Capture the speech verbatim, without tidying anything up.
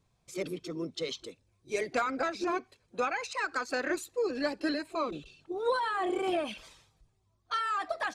Serviciu muncește. El te-a angajat doar așa, ca să răspunzi la telefon. Oare? A, tot așa